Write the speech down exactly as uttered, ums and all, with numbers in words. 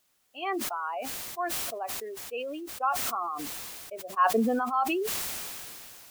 and by horse collectors daily dot com. If it happens in the hobby,